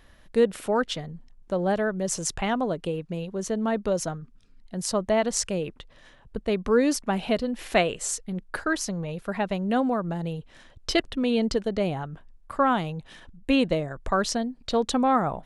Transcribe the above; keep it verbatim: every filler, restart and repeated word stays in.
Good fortune, the letter Missus Pamela gave me was in my bosom, and so that escaped, but they bruised my head and face, and cursing me for having no more money, tipped me into the dam, crying, "Be there, parson, till tomorrow."